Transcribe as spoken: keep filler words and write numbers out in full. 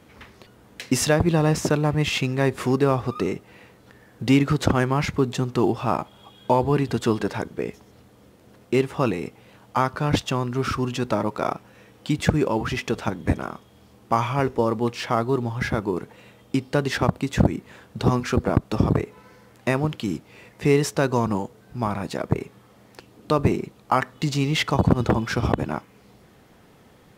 ইসরাফিল আলাইহিসসালামের সিংহায় ফু দেওয়া হতে দীর্ঘ ছয় মাস পর্যন্ত উহা অবরিত চলতে থাকবে। এর ফলে আকাশ, চন্দ্র, সূর্য, তারকা কিছুই অবশিষ্ট থাকবে না। পাহাড়, পর্বত, সাগর, মহাসাগর ইত্যাদি সব কিছুই ধ্বংসপ্রাপ্ত হবে। এমনকি ফেরেশতাগণও মারা যাবে। তবে আটটি জিনিস কখনো ধ্বংস হবে না।